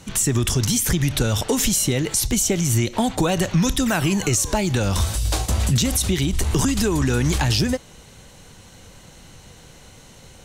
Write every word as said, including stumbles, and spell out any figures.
C'est votre distributeur officiel spécialisé en quad, motomarine et spider. Jet Spirit, rue de Hologne à Gemay.